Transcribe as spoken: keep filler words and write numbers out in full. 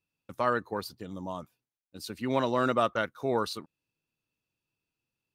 a thyroid course at the end of the month. And so if you want to learn about that course,